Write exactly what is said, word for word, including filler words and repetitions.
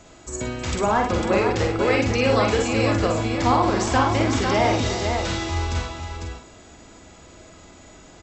Drive away with a great deal on this vehicle. Call or stop in today.